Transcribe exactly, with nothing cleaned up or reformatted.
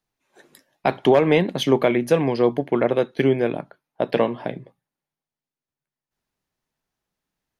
Actualment es localitza al Museu Popular de Trøndelag, a Trondheim.